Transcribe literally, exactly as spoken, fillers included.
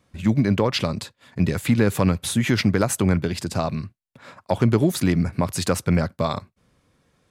Jugend in Deutschland, in der viele von psychischen Belastungen berichtet haben. Auch im Berufsleben macht sich das bemerkbar.